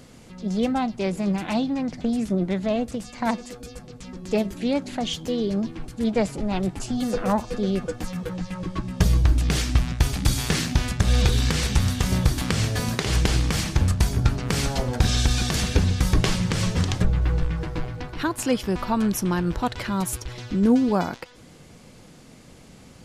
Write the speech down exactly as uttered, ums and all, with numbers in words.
Jemand, der seine eigenen Krisen bewältigt hat, der wird verstehen, wie das in einem Team auch geht. Herzlich willkommen zu meinem Podcast New Work.